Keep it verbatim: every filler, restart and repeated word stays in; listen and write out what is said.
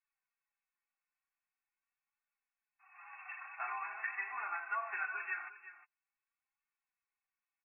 Alors respectez-nous là maintenant, c'est la deuxième.